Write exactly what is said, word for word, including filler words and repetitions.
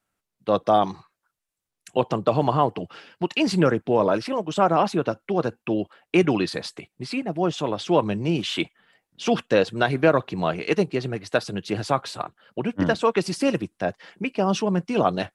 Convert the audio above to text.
tota, ottanut tämä homma haltuun. Mutta insinööripuolella, eli silloin kun saadaan asioita tuotettua edullisesti, niin siinä voisi olla Suomen niche suhteessa näihin verokkimaihin, etenkin esimerkiksi tässä nyt siihen Saksaan. Mutta nyt pitäisi mm. oikeasti selvittää, että mikä on Suomen tilanne